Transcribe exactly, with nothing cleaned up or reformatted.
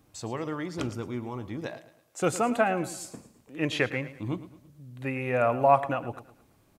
So what are the reasons that we would want to do that? So sometimes in shipping, mm-hmm. the uh, lock nut will